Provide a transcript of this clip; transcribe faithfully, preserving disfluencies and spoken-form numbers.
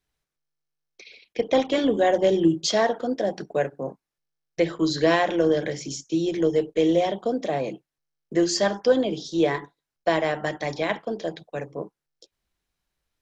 ¿Qué tal que en lugar de luchar contra tu cuerpo, de juzgarlo, de resistirlo, de pelear contra él, de usar tu energía para batallar contra tu cuerpo,